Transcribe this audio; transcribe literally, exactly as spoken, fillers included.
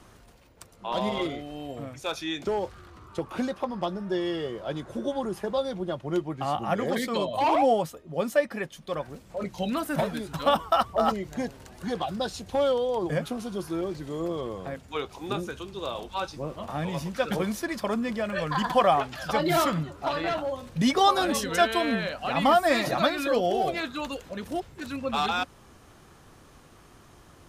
아니 기사신 저 저 클립 한번 봤는데 아니 코고모를 세 방에 그냥 보내버리시던데. 아 아르고스 코고모 원 사이클에 죽더라고요. 아니 겁나 세던데 진짜. 아니 그 그게 맞나 싶어요. 네? 엄청 세졌어요 지금. 아니, 뭘 겁나 세 쫀드가 오바지. 아니 진짜 건슬이 저런 얘기하는 건 리퍼랑 진짜 아니야, 무슨 아니, 뭐, 리거는 아니, 진짜 왜? 좀 야만해 야만스러워. 호응해줘도 아니 호응해준 건데. 아.